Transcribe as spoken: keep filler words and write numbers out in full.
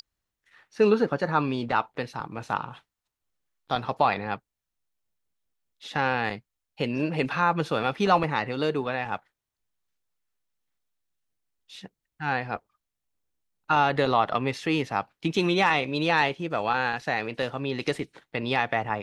ซึ่งรู้สึกเขาจะทำมีดับเป็นสามภาษาตอนเขาปล่อยนะครับใช่เห็นเห็นภาพมันสวยมากพี่ลองไปหาเทรลเลอร์ดูก็ได้ครับใช่ใช่ครับอ่า The Lord of Mysteries ครับจริงๆมีนิยายมีนิยายที่แบบว่าแสงวินเตอร์เขามีลิขสิทธิ์เป็นนิยายแปลไทย